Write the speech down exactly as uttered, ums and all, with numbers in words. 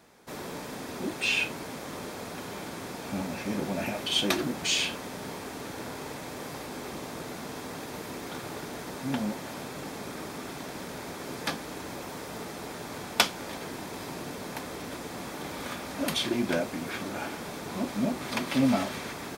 Oops. I hate it when I have to say oops. No. Let's leave that be for, oh, nope, it came out.